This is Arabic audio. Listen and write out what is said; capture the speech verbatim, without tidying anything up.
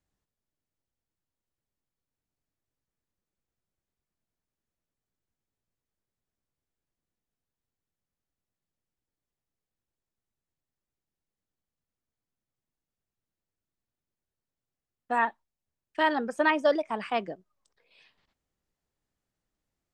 ف- فعلا، بس انا عايزه اقول لك على حاجه.